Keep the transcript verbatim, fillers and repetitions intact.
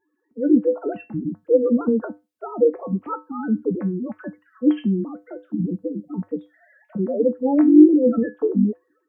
Irgendwie alle spannend, wenn man das dadurch auch ein paar Zahlen zu den noch recht frischen Masterstudien zwanzig gemeldet wurden, und dann ist so